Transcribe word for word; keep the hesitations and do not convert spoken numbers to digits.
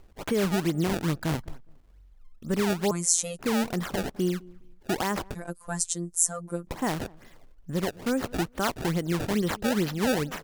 Still he did not look up. But in a voice shaken and husky, he asked her a question so grotesque that at first he thought she had misunderstood his words,